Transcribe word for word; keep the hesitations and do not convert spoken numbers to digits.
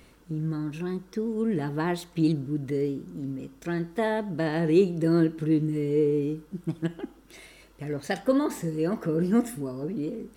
Il mange un tout, la vache puis le boudet, il met un tabarique dans le prunet. Puis alors ça recommençait encore une autre fois.